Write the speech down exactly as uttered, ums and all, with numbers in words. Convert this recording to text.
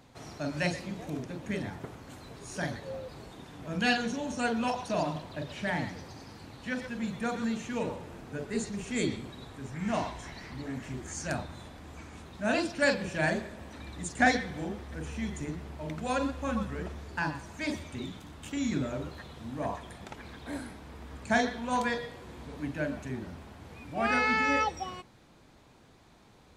unless you pull the pin out. Safe. And then there's also locked on a chain, just to be doubly sure that this machine does not launch itself. Now this trebuchet is capable of shooting a one hundred fifty kilo rock. Capable of it, but we don't do them. Why don't we do it?